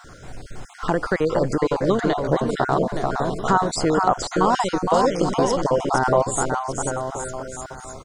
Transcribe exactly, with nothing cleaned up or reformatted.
how to create a dual Luna profile, how to apply both of these profiles,